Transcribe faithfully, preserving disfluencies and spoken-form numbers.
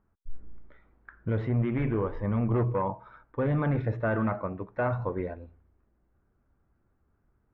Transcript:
Los individuos en un grupo pueden manifestar una conducta jovial.